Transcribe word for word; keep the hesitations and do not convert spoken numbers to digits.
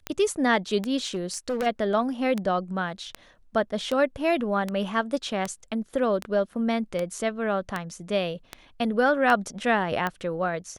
It is not judicious to wet a long-haired dog much, but a short-haired one may have the chest and throat well fomented several times a day, and well rubbed dry afterwards.